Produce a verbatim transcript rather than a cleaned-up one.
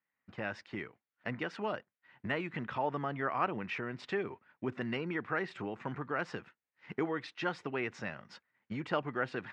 Podcast Q. And guess what? Now you can call them on your auto insurance too with the Name Your Price tool from Progressive. It works just the way it sounds. You tell Progressive